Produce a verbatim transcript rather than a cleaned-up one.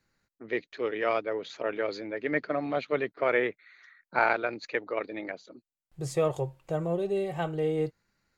ویکتوریا در استرالیا زندگی میکنم. مشغول کار لندسکیپ گاردنینگ هستم. بسیار خوب. در مورد حمله